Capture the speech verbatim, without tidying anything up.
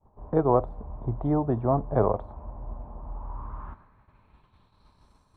Edwards y tío de Joan Edwards.